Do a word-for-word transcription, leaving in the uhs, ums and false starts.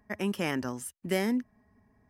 and candles. Then